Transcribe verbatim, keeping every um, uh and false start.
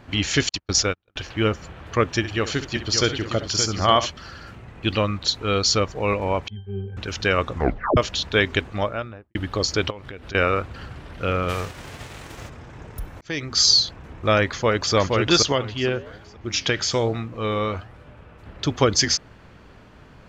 be fifty percent. If you have productivity of fifty percent, you cut this in half. You don't uh, serve all our people, and if they are served, they get more unhappy because they don't get their uh, things. Like, for example, for this one here, which takes home uh, two point six